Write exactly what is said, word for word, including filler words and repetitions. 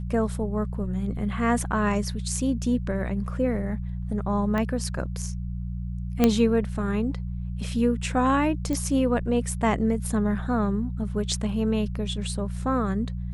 skillful workwoman and has eyes which see deeper and clearer than all microscopes. As you would find, if you tried to see what makes that midsummer hum of which the haymakers are so fond,